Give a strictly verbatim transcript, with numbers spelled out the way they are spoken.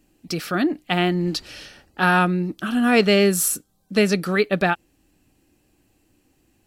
different. And um, I don't know, there's there's a grit about